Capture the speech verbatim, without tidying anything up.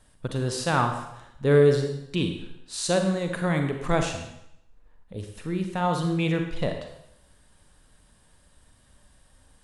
But to the south, there is a deep, suddenly occurring depression, a three thousand meter pit.